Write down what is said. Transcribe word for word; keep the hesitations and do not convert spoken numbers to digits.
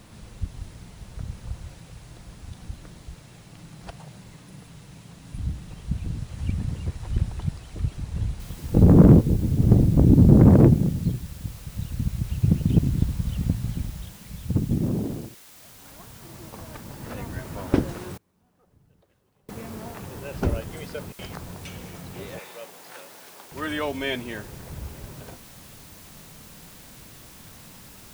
We're the old men here.